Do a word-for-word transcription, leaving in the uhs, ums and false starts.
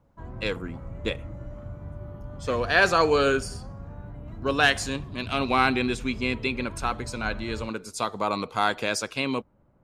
every day. So as I was relaxing and unwinding this weekend, thinking of topics and ideas I wanted to talk about on the podcast, I came up